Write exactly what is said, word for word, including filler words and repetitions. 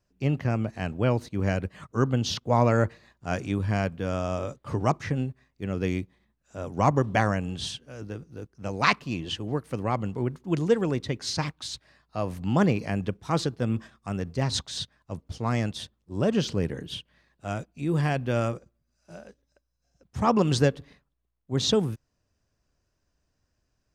income and wealth. You had urban squalor. Uh, you had uh, corruption. You know, the uh, robber barons, uh, the, the the lackeys who worked for the robber would would literally take sacks of money and deposit them on the desks of pliant legislators. Uh, you had uh, uh, problems that were so